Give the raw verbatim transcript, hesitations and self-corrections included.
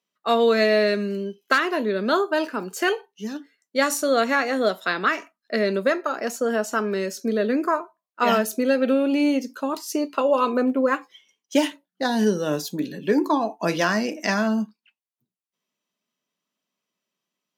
Og øh, dig, der lytter med, velkommen til. Ja. Jeg sidder her, jeg hedder Freja Maj, øh, november. Jeg sidder her sammen med Smilla Lynggaard. Og ja. Smilla, vil du lige kort sige et par ord om, hvem du er? Ja, jeg hedder Smilla Lynggaard, og jeg er